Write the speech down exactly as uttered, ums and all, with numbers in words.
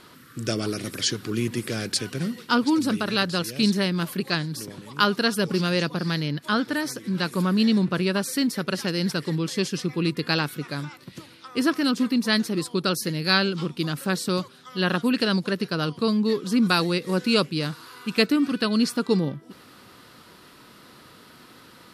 davant la repressió política, etcètera. Alguns han parlat dels quinze eme africans, altres de primavera permanent, altres de com a mínim un període sense precedents de convulsió sociopolítica a l'Àfrica. És el que en els últims anys ha viscut el Senegal, Burkina Faso, la República Democràtica del Congo, Zimbàbue o Etiòpia, i que té un protagonista comú,